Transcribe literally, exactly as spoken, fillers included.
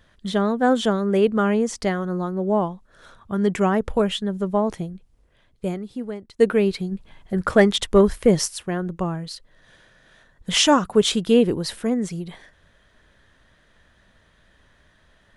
Jean Valjean laid Marius down along the wall, on the dry portion of the vaulting. Then he went to the grating and clenched both fists round the bars. The shock which he gave it was frenzied.